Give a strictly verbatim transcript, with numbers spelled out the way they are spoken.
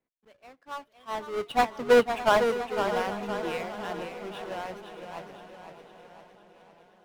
The aircraft has a retractable front landing gear and is pressurized.